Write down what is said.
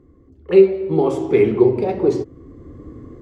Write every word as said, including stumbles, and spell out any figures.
e Mos Pelgo, che è questo